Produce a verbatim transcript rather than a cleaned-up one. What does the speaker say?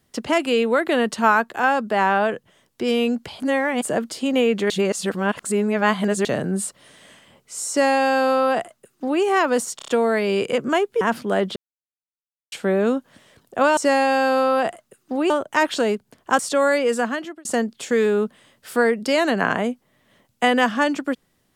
to Peggy, we're going to talk about being parents of teenagers. So we have a story. It might be half legend, true. Well, so we well, actually, our story is one hundred percent true for Dan and I, and one hundred percent